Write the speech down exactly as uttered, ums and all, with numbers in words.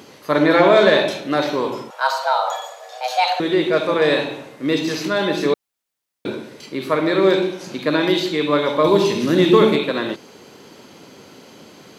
формировали нашу основу. Людей, которые вместе с нами сегодня и формируют экономическое благополучие, но не только экономическое.